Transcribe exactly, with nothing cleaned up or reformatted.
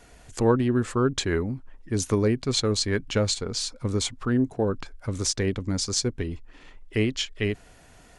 Authority referred to is the late Associate Justice of the Supreme Court of the State of Mississippi, H. H.